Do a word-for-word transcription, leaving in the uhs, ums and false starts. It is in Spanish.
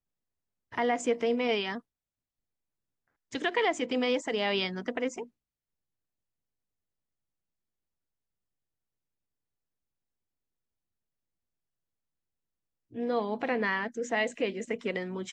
A las siete y media. Yo creo que a las siete y media estaría bien, ¿no te parece? No, para nada. Tú sabes que ellos te quieren mucho.